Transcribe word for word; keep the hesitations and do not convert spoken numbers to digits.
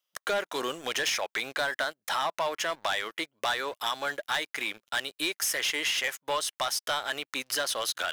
उपकार करून म्हज्या शॉपिंग कार्टांत धा पाउचां Biotique bio almond eye cream आनी एक सैशे शेफबॉस पास्ता आनी पिझ्झा सॉस घाल.